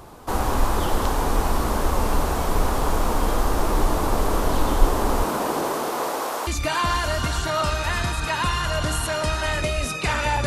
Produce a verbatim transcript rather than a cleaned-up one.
He's gotta be sure, and he's gotta be soon, and he's gotta